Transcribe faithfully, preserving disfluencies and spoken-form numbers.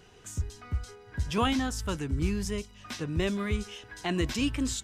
Join us for the music, the memory, and the deconstruction